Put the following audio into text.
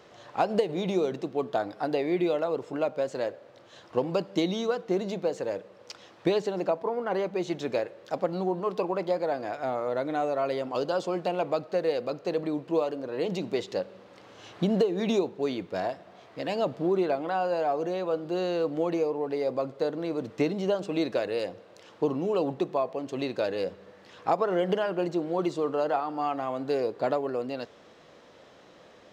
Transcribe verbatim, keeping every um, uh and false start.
அந்த வீடியோ எடுத்து போட்டாங்க. அந்த வீடியோவில் அவர் ஃபுல்லாக பேசுகிறார், ரொம்ப தெளிவாக தெரிஞ்சு பேசுகிறார். பேசுனதுக்கப்புறமும் நிறைய பேசிகிட்டு இருக்கார். அப்போ இன்னும் இன்னொருத்தர் கூட கேட்குறாங்க, ரங்கநாதர் ஆலயம் அதுதான் சொல்லிட்டேன்ல, பக்தர் பக்தர் எப்படி விட்டுருவாருங்கிற ரேஞ்சுக்கு பேசிட்டார். இந்த வீடியோ போய் இப்போ என்னங்க பூரி ரங்கநாதர் அவரே வந்து மோடி அவருடைய பக்தர்னு இவர் தெரிஞ்சு தான் சொல்லியிருக்காரு, ஒரு நூலை விட்டு பார்ப்போன்னு சொல்லியிருக்காரு. அப்புறம் ரெண்டு நாள் கழித்து மோடி சொல்கிறாரு, ஆமாம் நான் வந்து கடவுள் வந்து என்ன